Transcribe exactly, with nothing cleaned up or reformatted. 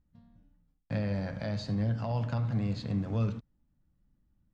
uh, as in all companies in the world.